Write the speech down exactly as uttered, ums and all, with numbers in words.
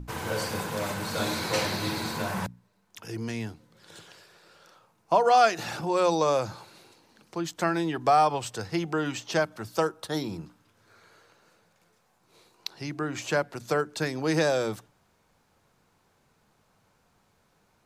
Amen. All right. Well, uh, please turn in your Bibles to Hebrews chapter thirteen. Hebrews chapter thirteen. We have